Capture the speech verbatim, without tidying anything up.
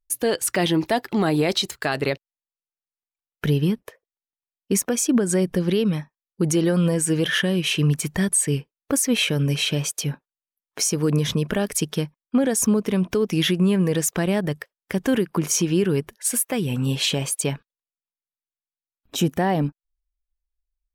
скажем так, маячит в кадре. Привет. И спасибо за это время, уделенное завершающей медитации, посвященной счастью. В сегодняшней практике мы рассмотрим тот ежедневный распорядок, который культивирует состояние счастья. Читаем